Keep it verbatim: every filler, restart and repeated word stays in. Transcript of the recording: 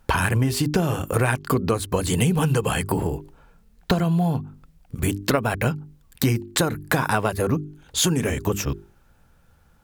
Pharmacy त रातको दस बजी नै बन्द भएको हो, तर म भित्रबाट केही चर्का आवाजहरू सुनिरहेको छु।